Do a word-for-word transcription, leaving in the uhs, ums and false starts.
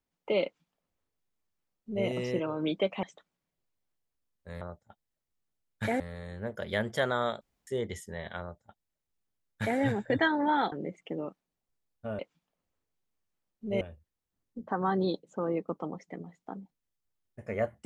て、で、お城を見て帰した。えー、あなた。えー、なんかやんちゃなせいですね、あなた。いや、でも普段はなんですけど。はい。で、はい、たまにそういうこともしてましたね。なんかやって